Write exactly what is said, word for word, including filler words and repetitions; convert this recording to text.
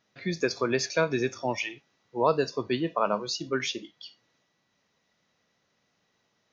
l'accuse d'être l'esclave des étrangers, voire d'être payé par la Russie bolchévique.